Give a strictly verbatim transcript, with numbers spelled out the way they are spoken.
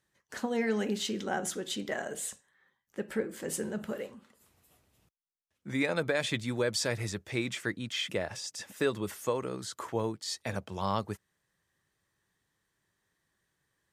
Clearly, she loves what she does. The proof is in the pudding. The Unabashed You website has a page for each guest, filled with photos, quotes, and a blog with